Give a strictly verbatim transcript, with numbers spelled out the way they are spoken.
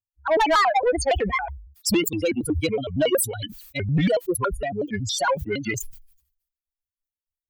Oh my God, I want to take her back. Spence was able to get on a Lois Lane and meet up with her family in South Bridges.